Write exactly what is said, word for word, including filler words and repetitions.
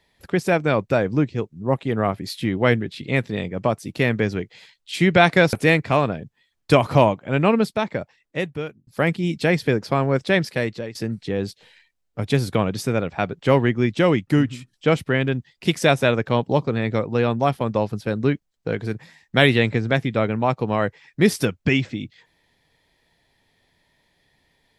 Chris Avnell, Dave, Luke Hilton, Rocky and Rafi, Stu, Wayne Ritchie, Anthony Anger, Butsy, Cam Beswick, Chewbacca, Dan Cullinane, Doc Hogg, an anonymous backer, Ed Burton, Frankie, Jace Felix Farnworth, James K, Jason, Jez. Oh, Jez is gone. I just said that out of habit. Joel Wrigley, Joey Gooch, mm-hmm. Josh Brandon, Kicks South out of the comp, Lachlan Hancock, Leon, Lifeline Dolphins fan, Luke Ferguson, Matty Jenkins, Matthew Duggan, Michael Murray, Mister Beefy,